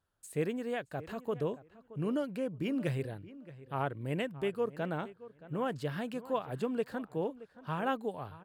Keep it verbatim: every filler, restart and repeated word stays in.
ᱥᱮᱹᱨᱮᱹᱧ ᱨᱮᱭᱟᱜ ᱠᱟᱛᱷᱟ ᱠᱚᱫᱚ ᱱᱩᱱᱟᱹᱜ ᱜᱮ ᱵᱤᱱ ᱜᱟᱹᱦᱤᱨᱟᱱ ᱟᱨ ᱢᱮᱱᱮᱫ ᱵᱮᱜᱚᱨ ᱠᱟᱱᱟ, ᱱᱚᱶᱟ ᱡᱟᱦᱟᱸᱭ ᱜᱮᱠᱚ ᱟᱸᱡᱚᱢ ᱞᱮᱠᱷᱟᱱ ᱠᱚ ᱦᱟᱦᱟᱲᱟᱜᱚᱜᱼᱟ ᱾